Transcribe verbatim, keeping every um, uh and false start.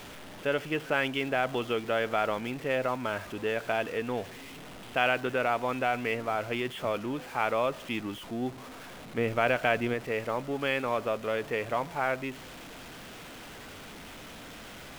ترافیک سنگین در بزرگراه ورامین تهران محدوده قلعه نو. تردد روان در محورهای چالوس، هراس، فیروزکوه، محور قدیم تهران، بومن، آزادراه تهران، پردیس،